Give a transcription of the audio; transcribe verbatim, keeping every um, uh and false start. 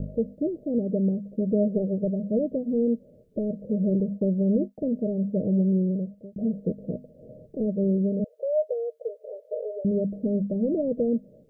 تصویب سند مکتوب حقوق بشر جهان در چهل و سومین کنفرانس عمومی یونسکو تصویب شد. اعضای یونسکو در کنفرانس عمومی پانزدهم آبان